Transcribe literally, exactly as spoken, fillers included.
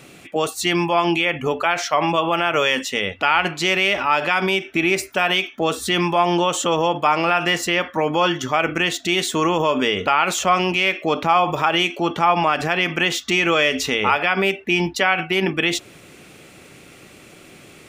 পশ্চিমবঙ্গে ঢোকার সম্ভাবনা রয়েছে। তার জেরে আগামী তিরিশ তারিখ পশ্চিমবঙ্গ সহ বাংলাদেশে প্রবল ঝড় বৃষ্টি শুরু হবে। তার সঙ্গে কোথাও ভারী কোথাও মাঝারি বৃষ্টি রয়েছে। আগামী তিন চার দিন বৃষ্টি